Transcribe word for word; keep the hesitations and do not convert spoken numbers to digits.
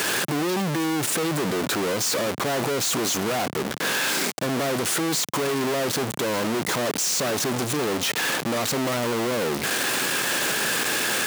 The wind being favorable to us, our progress was rapid, and by the first gray light of dawn we caught sight of the village not a mile away.